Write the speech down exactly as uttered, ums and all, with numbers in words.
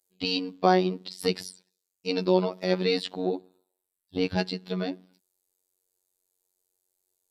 तीन point six इन दोनों average को रेखा चित्र में